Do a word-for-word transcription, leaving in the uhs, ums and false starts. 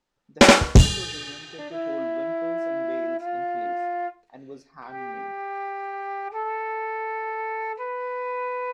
The headphone was invented to hold whimpers and wails in place and was handmade.